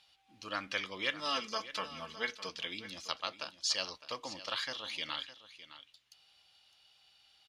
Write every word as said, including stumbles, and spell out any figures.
Durante el gobierno del doctor Norberto Treviño Zapata se adoptó como traje regional.